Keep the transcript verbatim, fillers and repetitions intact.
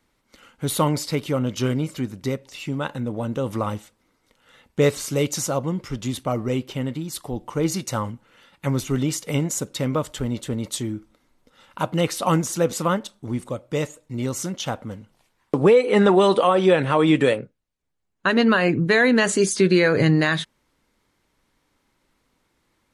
Her songs take you on a journey through the depth, humor, and the wonder of life. Beth's latest album, produced by Ray Kennedy, is called Crazy Town and was released in September of twenty twenty-two. Up next on Celeb Savant, we've got Beth Nielsen Chapman. Where in the world are you and how are you doing? I'm in my very messy studio in Nashville.